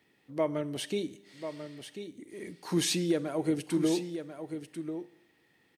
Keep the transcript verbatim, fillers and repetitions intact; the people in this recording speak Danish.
hvor man måske, hvor man måske kunne sige, jamen okay, hvis du lå, sige, jamen okay, hvis du lå